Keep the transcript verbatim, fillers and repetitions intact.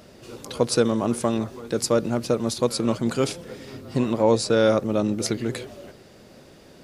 Trotzdem am Anfang der zweiten Halbzeit hatten wir es trotzdem noch im Griff. Hinten raus äh, hatten wir dann ein bisschen Glück.